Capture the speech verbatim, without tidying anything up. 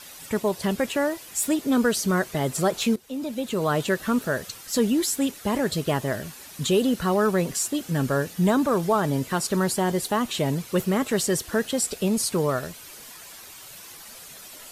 Comfortable temperature? Sleep Number smart beds let you individualize your comfort, so you sleep better together. J D Power ranks Sleep Number number one in customer satisfaction with mattresses purchased in-store.